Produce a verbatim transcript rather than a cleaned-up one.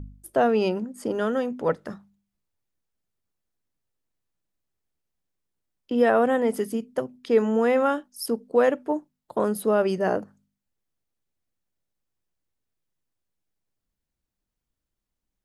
Está bien, si no, no importa. Y ahora necesito que mueva su cuerpo con suavidad.